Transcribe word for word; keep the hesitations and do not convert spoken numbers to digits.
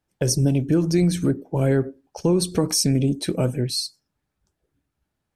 As many buildings require close proximity to others.